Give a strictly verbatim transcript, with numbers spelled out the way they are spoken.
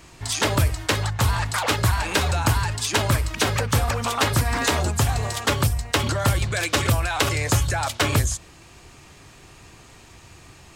Joint. Another hot joint. Drop the joint with my time. So tell them, girl, you better get on out there and stop being